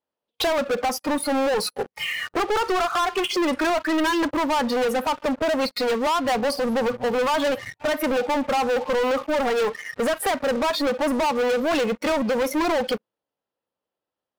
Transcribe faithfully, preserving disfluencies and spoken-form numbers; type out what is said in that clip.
щелепи та струсом мозку. Прокуратура Харківщини відкрила кримінальне провадження за фактом перевищення влади або службових повноважень працівником правоохоронних органів. За це передбачено позбавлення волі від трьох до восьми років